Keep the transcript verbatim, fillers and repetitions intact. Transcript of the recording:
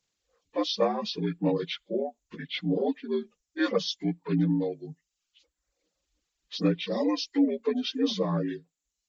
посасывают молочко, причмокивают и растут понемногу. Сначала с тулупа не слезали,